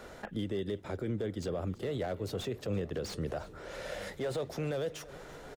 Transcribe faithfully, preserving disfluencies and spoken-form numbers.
이데일리 박은별 기자와 함께 야구 소식 정리해드렸습니다. 이어서 국내외 축구